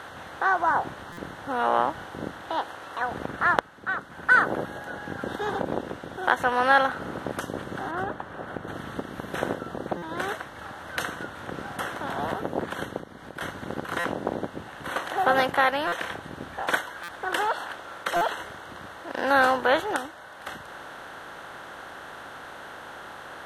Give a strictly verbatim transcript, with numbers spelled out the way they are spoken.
抱抱。好。哎，哦哦哦哦。Pasamos nela. Fazem carinho? Não, beijo não.